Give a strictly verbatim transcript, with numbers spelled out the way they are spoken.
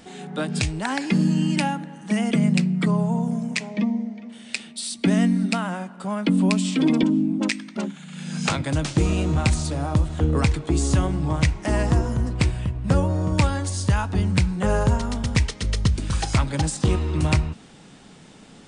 but tonight I'm letting it go. Spend my coin for sure. I'm gonna be myself, or I could be someone else. No one's stopping me now. I'm gonna skip my